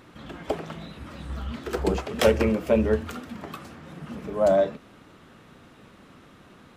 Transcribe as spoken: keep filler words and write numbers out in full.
Of course, protecting the fender with the rag.